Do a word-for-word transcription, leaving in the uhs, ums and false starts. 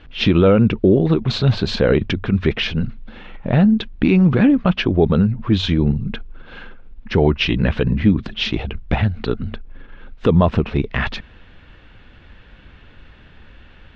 She learned all that was necessary to conviction, and, being very much a woman, resumed. Georgie never knew that she had abandoned the motherly attitude.